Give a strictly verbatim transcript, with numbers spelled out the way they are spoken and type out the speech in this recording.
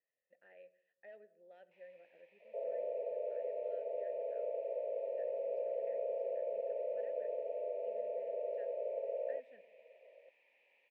I, I always love hearing about other people's stories because I love hearing about that cultural heritage and that makeup, whatever it is, even if it is just, I understand